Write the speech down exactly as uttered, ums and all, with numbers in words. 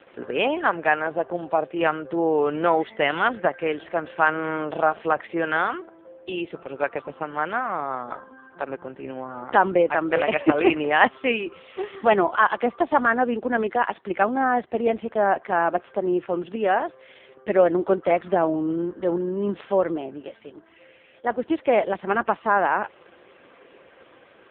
Bé, amb ganes de compartir amb tu nous temes, d'aquells que ens fan reflexionar, i suposo que aquesta setmana també continua també, també. en aquesta línia. Sí. Bueno, aquesta setmana vinc una mica a explicar una experiència que, que vaig tenir fa uns dies, però en un context d'un informe, diguéssim. La qüestió és que la setmana passada